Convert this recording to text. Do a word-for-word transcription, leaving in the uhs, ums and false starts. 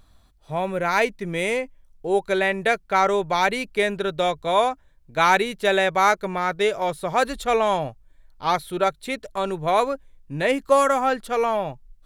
हम रातिमे ओकलैंडक कारोबारी केन्द्र दऽ कऽ गाड़ी चलयबाक मादे असहज छलहुँ आ सुरक्षित अनुभव नहि कऽ रहल छलहुँ।